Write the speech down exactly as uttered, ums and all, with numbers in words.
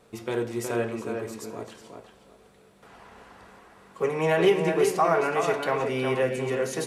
Spero di restare a lungo in questa squadra. Con i Minalev di quest'anno noi cerchiamo di raggiungere lo stesso